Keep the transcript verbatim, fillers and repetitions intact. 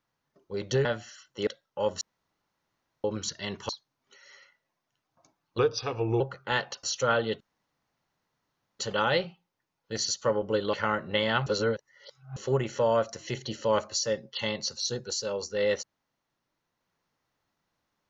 we do have the of forms and policies. Let's have a look at Australia today. This is probably like current now. There's a forty-five to fifty-five percent chance of supercells there.